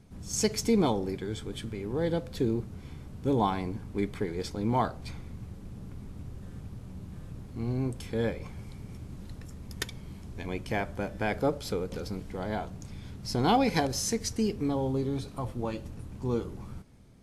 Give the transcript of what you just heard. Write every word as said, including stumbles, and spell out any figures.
sixty milliliters, which would be right up to the line we previously marked. Okay. Then we cap that back up so it doesn't dry out. So now we have sixty milliliters of white glue.